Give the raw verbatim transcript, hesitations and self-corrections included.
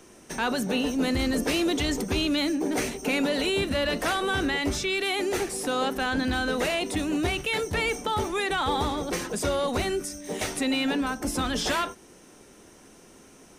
I was beaming in his beamer, just beaming. Can't believe that I caught my man cheating. So I found another way to make him pay for it all. So I went to Neiman Marcus on a shop.